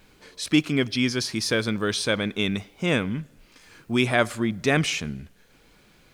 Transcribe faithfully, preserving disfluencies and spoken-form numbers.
Speaking of Jesus, he says in verse seven, in him we have redemption